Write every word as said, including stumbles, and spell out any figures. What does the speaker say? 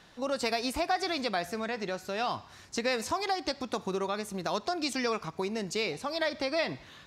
으로 제가 이 세 가지를 이제 말씀을 해드렸어요. 지금 성일하이텍부터 보도록 하겠습니다. 어떤 기술력을 갖고 있는지. 성일하이텍은